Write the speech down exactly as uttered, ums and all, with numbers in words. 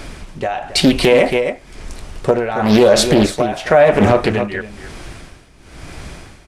.tk, put it on a U S B flash drive and hook it into your